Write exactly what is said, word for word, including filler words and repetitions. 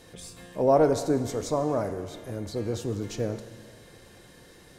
A lot of the students are songwriters, and so this was a chance